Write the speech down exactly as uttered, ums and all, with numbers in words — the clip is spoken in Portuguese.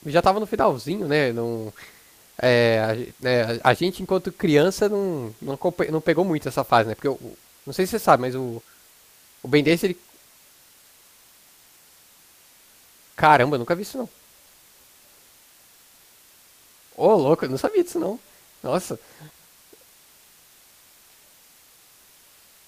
já tava no finalzinho, né? Não, é, a, é, a gente, enquanto criança, não, não, não pegou muito essa fase, né? Porque, eu, não sei se você sabe, mas o, o Ben dez, ele... Caramba, eu nunca vi isso, não. Ô, oh, louco, eu não sabia disso, não. Nossa.